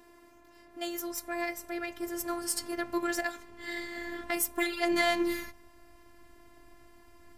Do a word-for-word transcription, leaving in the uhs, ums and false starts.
Nasal spray, I spray my kids' noses to get their boogers out. I spray and then